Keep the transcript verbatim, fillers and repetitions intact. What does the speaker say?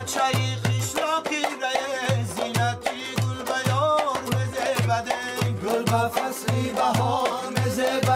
چای خشلاقی ره زینتی گل بیار مزه بده گل به فصلی بهار مزه